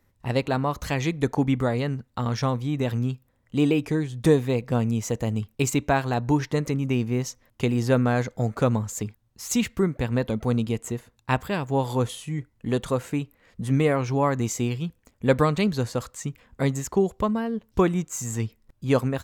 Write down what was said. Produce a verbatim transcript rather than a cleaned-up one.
Avec la mort tragique de Kobe Bryant en janvier dernier, les Lakers devaient gagner cette année. Et c'est par la bouche d'Anthony Davis que les hommages ont commencé. Si je peux me permettre un point négatif, après avoir reçu le trophée du meilleur joueur des séries, LeBron James a sorti un discours pas mal politisé. Il a remercié